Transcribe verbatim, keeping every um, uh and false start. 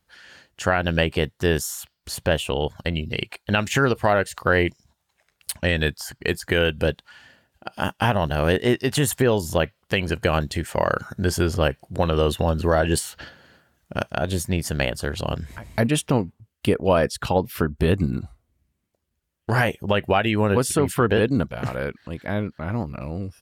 trying to make it this special and unique. And I'm sure the product's great and it's it's good, but I, I don't know. It, it just feels like things have gone too far. This is like one of those ones where I just I just need some answers on. I just don't get why it's called forbidden. Right. Like, why do you want to What's so forbidden, forbidden about it? Like, I, I don't know.